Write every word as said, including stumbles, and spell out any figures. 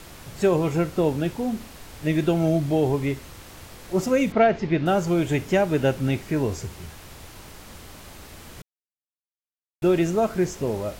цього жертовнику, невідомому богові, у своїй праці під назвою «Життя видатних філософів». До Різдва Христова